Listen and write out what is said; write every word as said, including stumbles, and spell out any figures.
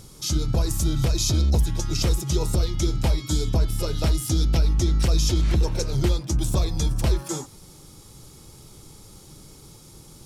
Weiße Leiche, aus dir kommt nur Scheiße wie aus Eingeweide. Weib sei leise, dein Gekreische will doch keiner hören, du bist eine Pfeife.